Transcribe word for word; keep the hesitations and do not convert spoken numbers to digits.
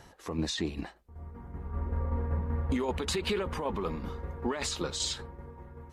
from the scene. Your particular problem, restless.